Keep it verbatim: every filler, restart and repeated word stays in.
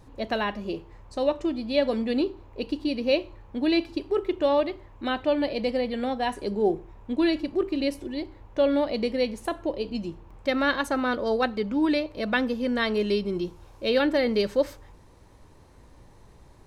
e talata he so waktuji jeegom joni e kikide he nguleyki ɓurki towde ma tolno e degré ji nogas e goho nguleyki ɓurki lesɗude tolno e degré ji sappo e ɗiɗi te ma asaman o wadde duule e banggue hirnangue leydi ndi e yontere nde foof